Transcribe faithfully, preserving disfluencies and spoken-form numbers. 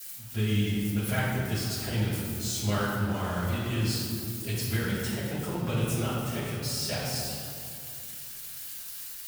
the the fact that this is kind of smart noir, it is, it's very technical, but it's not tech obsessed.